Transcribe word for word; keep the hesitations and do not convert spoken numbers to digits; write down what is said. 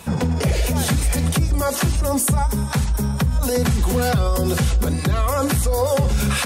Used to keep my feet on solid ground, but now I'm so